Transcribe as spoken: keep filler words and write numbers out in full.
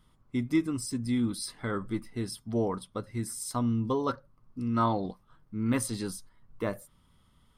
He didn't seduce her with his words, but his subliminal messages that